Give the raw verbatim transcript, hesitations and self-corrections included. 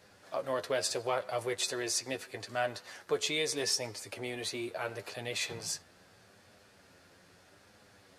up northwest of, what, of which there is significant demand, but she is listening to the community and the clinicians.